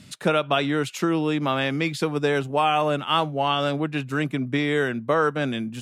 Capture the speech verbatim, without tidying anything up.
It's cut up by yours truly. My man Meeks over there is wilding. I'm wilding. We're just drinking beer and bourbon and just